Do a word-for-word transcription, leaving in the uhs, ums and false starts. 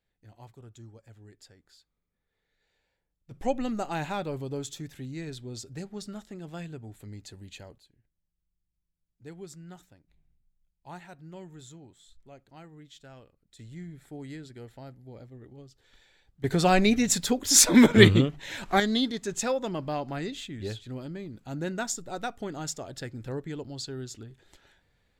You know, I've got to do whatever it takes. The problem that I had over those two, three years was there was nothing available for me to reach out to. There was nothing. I had no resource. Like, I reached out to you four years ago, five, whatever it was, because I needed to talk to somebody. Mm-hmm. I needed to tell them about my issues. Yeah. Do you know what I mean? And then that's the, at that point, I started taking therapy a lot more seriously.